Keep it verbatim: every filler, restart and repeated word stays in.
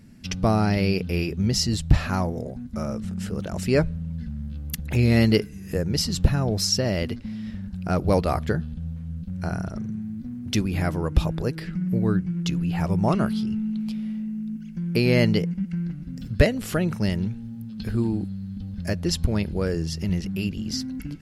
by a Missus Powell of Philadelphia. And uh, Missus Powell said, uh, well, doctor, um, do we have a republic or do we have a monarchy? And Ben Franklin, who at this point was in his eighties,